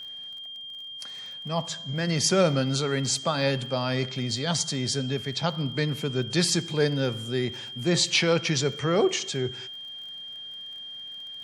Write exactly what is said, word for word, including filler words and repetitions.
Not many sermons are inspired by Ecclesiastes, and if it hadn't been for the discipline of the this church's approach to